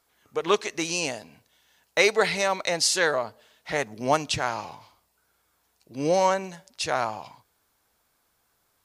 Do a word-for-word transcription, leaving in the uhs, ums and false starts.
But look at the end. Abraham and Sarah had one child. One child.